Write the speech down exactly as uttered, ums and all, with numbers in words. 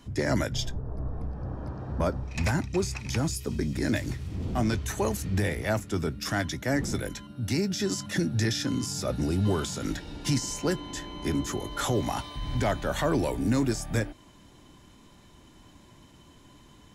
damaged. But that was just the beginning. On the twelfth day after the tragic accident, Gage's condition suddenly worsened. He slipped into a coma. Doctor Harlow noticed that